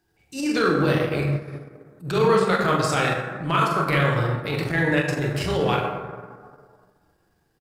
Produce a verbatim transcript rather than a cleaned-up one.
Either way, GoRoasting dot com decided miles per gallon and comparing that to the kilowatt